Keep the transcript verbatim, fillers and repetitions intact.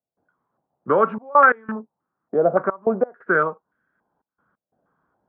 בעוד שבועיים יהיה לך קרב מול דקסטר,